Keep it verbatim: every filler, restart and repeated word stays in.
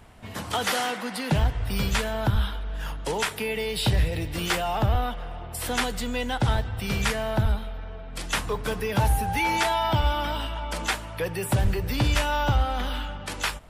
अदा गुजरातिया ओ केड़े शहर दिया समझ में न आतिया। ओ कदे हस दिया कदे संग दिया